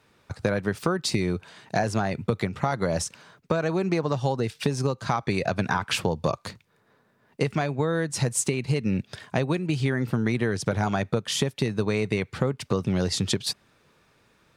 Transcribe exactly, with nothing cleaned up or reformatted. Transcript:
that I'd referred to as my book in progress, but I wouldn't be able to hold a physical copy of an actual book. If my words had stayed hidden, I wouldn't be hearing from readers about how my book shifted the way they approach building relationships